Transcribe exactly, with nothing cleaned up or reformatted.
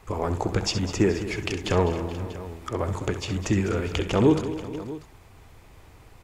pour avoir une compatibilité avec quelqu'un, euh, avoir une compatibilité avec quelqu'un d'autre.